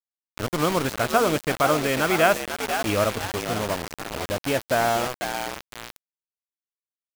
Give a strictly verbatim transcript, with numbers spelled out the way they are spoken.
Nosotros no hemos descansado en este parón de Navidad y ahora por supuesto no vamos. De aquí hasta